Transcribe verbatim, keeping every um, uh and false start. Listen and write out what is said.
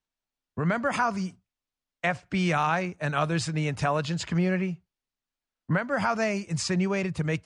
Remember how the F B I and others in the intelligence community, remember how they insinuated to make